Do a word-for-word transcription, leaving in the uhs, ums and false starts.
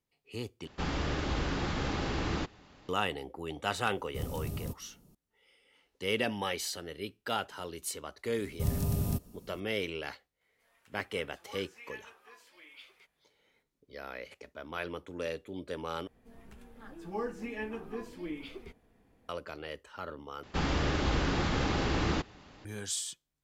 Heettiläinen kuin tasankojen oikeus. Teidän maissanne rikkaat hallitsevat köyhiä, mutta meillä väkevät heikkoja. Ja ehkäpä maailma tulee tuntemaan Towards the end of this week. alkaneet harmaan. Myös